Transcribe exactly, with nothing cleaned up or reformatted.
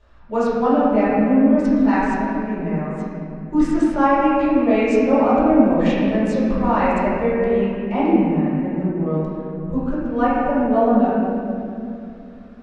was one of that numerous class of females whose society can raise no other emotion than surprise at there being any man in the world who could like them well enough